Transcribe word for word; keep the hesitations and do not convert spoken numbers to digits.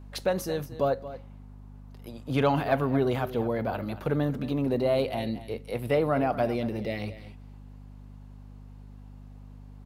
expensive, but you don't ever really have to worry about them. You put them in at the beginning of the day, and if they run out by the end of the day,